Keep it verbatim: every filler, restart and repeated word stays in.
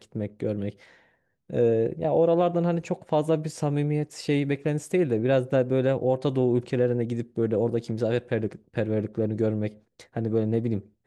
gitmek, görmek. Ee, ya oralardan hani çok fazla bir samimiyet şeyi beklentisi değil de biraz da böyle Orta Doğu ülkelerine gidip böyle oradaki misafirperverliklerini görmek. Hani böyle ne bileyim